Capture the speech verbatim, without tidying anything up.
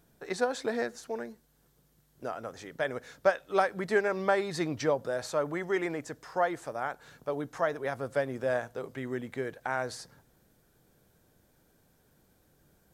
Is Ursula here this morning? No, not this year. But anyway, but like we do an amazing job there. So we really need to pray for that. But we pray that we have a venue there that would be really good as